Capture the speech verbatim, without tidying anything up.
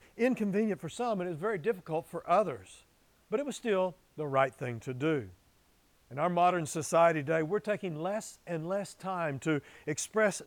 inconvenient for some and it was very difficult for others. But it was still the right thing to do. In our modern society today, we're taking less and less time to express